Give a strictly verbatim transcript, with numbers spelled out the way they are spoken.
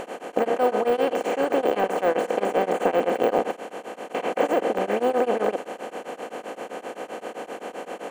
but the way to the answers is inside of you. Is it really, really